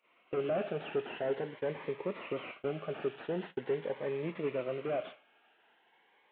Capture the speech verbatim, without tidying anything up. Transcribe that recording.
Der Leistungsschutzschalter begrenzt den Kurzschlussstrom konstruktionsbedingt auf einen niedrigeren Wert.